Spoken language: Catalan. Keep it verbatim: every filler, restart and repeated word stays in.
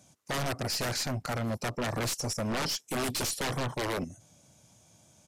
Poden apreciar-se encara notables restes de murs i mitges torres rodones.